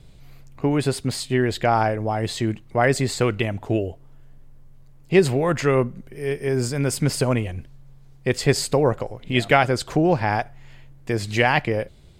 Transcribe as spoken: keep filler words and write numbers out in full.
Who is this mysterious guy, and why is he, why is he so damn cool? His wardrobe is in the Smithsonian. It's historical. He's yeah. got this cool hat, this jacket,